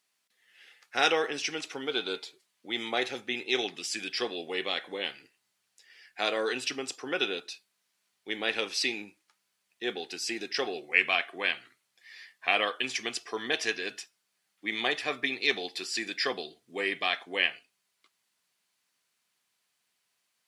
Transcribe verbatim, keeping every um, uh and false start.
Had our instruments permitted it, we might have been able to see the trouble way back when. Had our instruments permitted it, we might have seen able to see the trouble way back when. Had our instruments permitted it, we might have been able to see the trouble way back when.